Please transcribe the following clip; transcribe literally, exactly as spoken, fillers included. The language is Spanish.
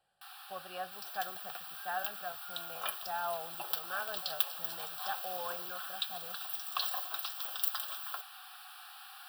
podrías buscar un certificado en traducción médica o un diplomado en traducción médica o en otras áreas